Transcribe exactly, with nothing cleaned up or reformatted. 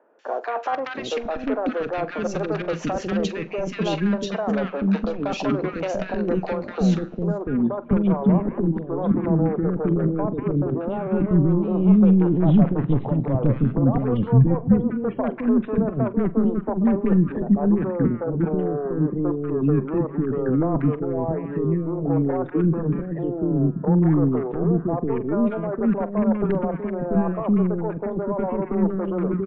Ca aparițiuni de factura de gaz trebuie efectuate eficiențe la centrală, pentru că calculul este de consum. Ne-am schimbat centrala, sunat una nouă pe pe patru, se generează în pe așa pe controle. Probabil că nu se este fac, că se le fac lucruri în fac mai ieftine, adică pentru inspecție de vieții, de dacă nu ai un contract cu producătorul, atunci numai deplasarea până la tine acasă te costă undeva la o sută de lei.